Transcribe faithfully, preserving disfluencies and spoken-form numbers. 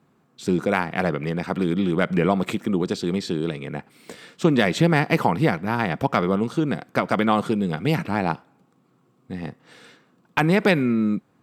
ซื้อก็ได้อะไรแบบนี้นะครับหรือหรือแบบเดี๋ยวลองมาคิดกันดูว่าจะซื้อไม่ซื้ออะไรเงี้ยนะส่วนใหญ่เชื่อไหมไอ้ของที่อยากได้อะพอกลับไปวันรุ่งขึ้นอะกลับกลับไปนอนคืนนึงอะไม่อยากได้ละนะฮะอันนี้เป็น